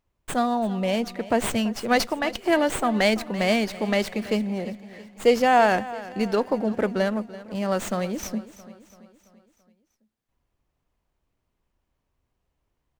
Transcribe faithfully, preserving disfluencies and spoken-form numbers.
São médico e paciente. Mas como é que é a relação médico-médico ou médico-enfermeira? Você já lidou com algum problema em relação a isso?